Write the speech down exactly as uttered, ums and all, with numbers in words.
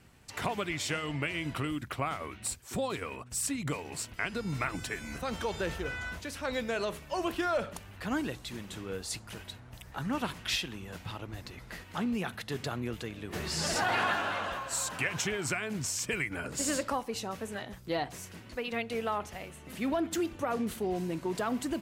Comedy show may include clouds, foil, seagulls, and a mountain. Thank God they're here. Just hang in there, love. Over here! Can I let you into a secret? I'm not actually a paramedic. I'm the actor Daniel Day-Lewis. Sketches and silliness. This is a coffee shop, isn't it? Yes. But you don't do lattes. If you want to eat brown foam, then go down to the